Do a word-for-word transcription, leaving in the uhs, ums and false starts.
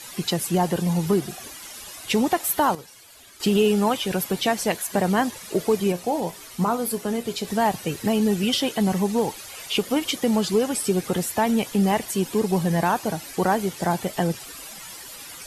під час ядерного вибуху. Чому так сталося? Тієї ночі розпочався експеримент, у ході якого мали зупинити четвертий, найновіший енергоблок, щоб вивчити можливості використання інерції турбогенератора у разі втрати електричності.